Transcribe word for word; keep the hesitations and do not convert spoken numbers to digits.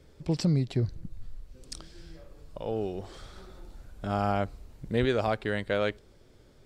To meet you. Oh, uh, maybe the hockey rink. I like